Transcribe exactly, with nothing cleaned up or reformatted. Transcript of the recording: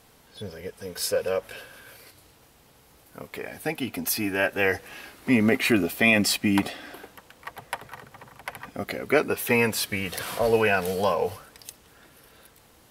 as soon as I get things set up. Okay, I think you can see that there. I need to make sure the fan speed. Okay, I've got the fan speed all the way on low.